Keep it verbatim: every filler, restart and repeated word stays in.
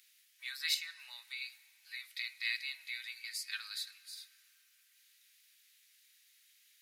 Musician Moby lived in Darien during his adolescence.